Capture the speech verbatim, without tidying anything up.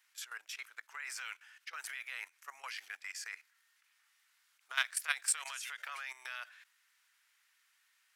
Editor-in-Chief of the Grey Zone, joins me again from Washington, D C Max, thanks so much for coming. Uh,